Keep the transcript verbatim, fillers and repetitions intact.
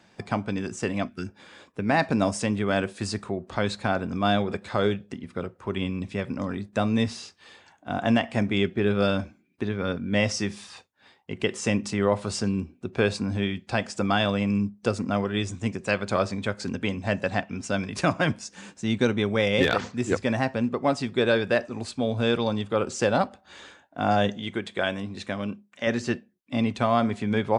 the company that's setting up the, the map, and they'll send you out a physical postcard in the mail with a code that you've got to put in if you haven't already done this. Uh, and that can be a bit of a bit of a mess if it gets sent to your office and the person who takes the mail in doesn't know what it is and thinks it's advertising, chucks it in the bin. Had that happen so many times. So you've got to be aware yeah. that this yep. is going to happen. But once you've got over that little small hurdle and you've got it set up, uh, you're good to go. And then you can just go and edit it anytime. If you move